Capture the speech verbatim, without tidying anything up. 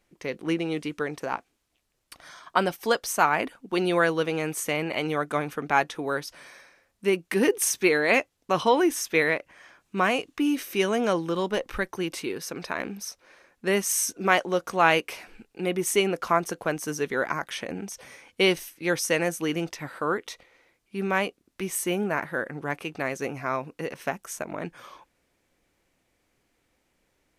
leading you deeper into that. On the flip side, when you are living in sin and you are going from bad to worse, the good spirit, the Holy Spirit, might be feeling a little bit prickly to you sometimes. This might look like maybe seeing the consequences of your actions. If your sin is leading to hurt, you might be seeing that hurt and recognizing how it affects someone.